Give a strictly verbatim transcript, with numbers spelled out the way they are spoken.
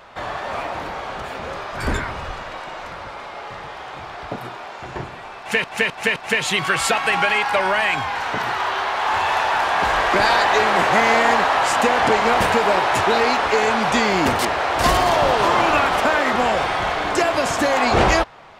Fish, fish, fish, fishing for something beneath the ring. Bat in hand, stepping up to the plate indeed. Oh, through the table. Devastating.